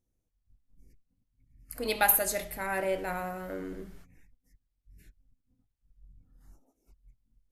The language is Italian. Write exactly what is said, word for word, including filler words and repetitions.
Quindi basta cercare la...